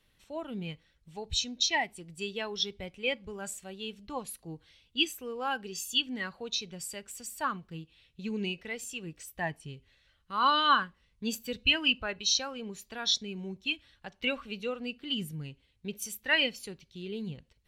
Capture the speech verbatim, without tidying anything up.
в форуме в общем чате, где я уже пять лет была своей в доску и слыла агрессивной, охочей до секса самкой, юной и красивой, кстати. А-а-а! Не стерпела и пообещала ему страшные муки от трехведерной клизмы. Медсестра я все-таки или нет?